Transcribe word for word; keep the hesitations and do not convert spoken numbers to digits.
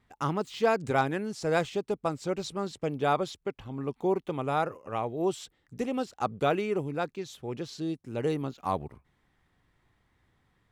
احمد شاہ درانین سداہ شیتھ تہٕ پنژہأٹھس منٛز پنجابس پٮ۪ٹھ حملہٕ کوٚر تہٕ ملہار راو اوس دِلہِ منٛز ابدالی روہیلا کِس فوجس سۭتۍ لڑٲے منٛز آوُر۔